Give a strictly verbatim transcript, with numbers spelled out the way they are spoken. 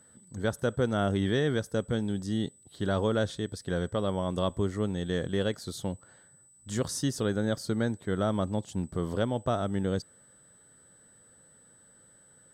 Verstappen est arrivé. Verstappen nous dit qu'il a relâché parce qu'il avait peur d'avoir un drapeau jaune et les, les règles se sont durcies sur les dernières semaines que là, maintenant, tu ne peux vraiment pas améliorer.